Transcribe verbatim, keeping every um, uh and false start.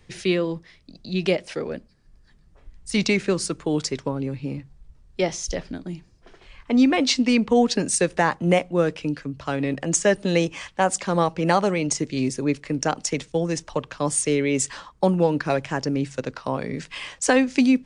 feel you get through it. So you do feel supported while you're here? Yes, definitely. And you mentioned the importance of that networking component, and certainly that's come up in other interviews that we've conducted for this podcast series on Wanco Academy for the Cove. So for you